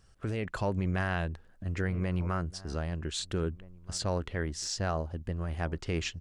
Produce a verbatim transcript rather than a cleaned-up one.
For they had called me mad, and during many months, as I understood, a solitary cell had been my habitation.